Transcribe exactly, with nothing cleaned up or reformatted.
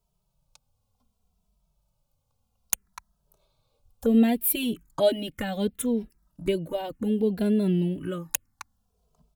Tomati oni karotu begua kpongbo gana nu lo.